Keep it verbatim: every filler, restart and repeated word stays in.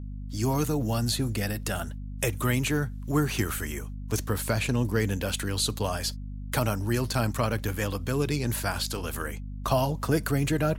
You're the ones who get it done. At Grainger, we're here for you with professional-grade industrial supplies. Count on real-time product availability and fast delivery. Call, click Grainger dot